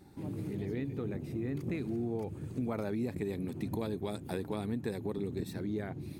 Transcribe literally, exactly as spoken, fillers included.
El evento, el accidente, hubo un guardavidas que diagnosticó adecuad, adecuadamente de acuerdo a lo que se había